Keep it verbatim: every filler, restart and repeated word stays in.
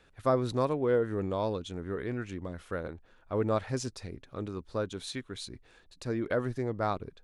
If I was not aware of your knowledge and of your energy, my friend, I would not hesitate, under the pledge of secrecy, to tell you everything about it.